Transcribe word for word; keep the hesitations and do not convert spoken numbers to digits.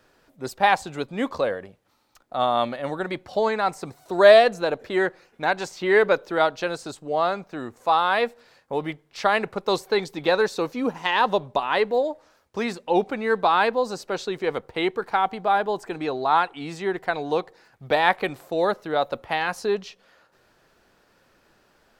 this passage with new clarity. Um, and we're going to be pulling on some threads that appear not just here, but throughout Genesis one through five. And we'll be trying to put those things together. So if you have a Bible, please open your Bibles, especially if you have a paper copy Bible. It's going to be a lot easier to kind of look back and forth throughout the passage.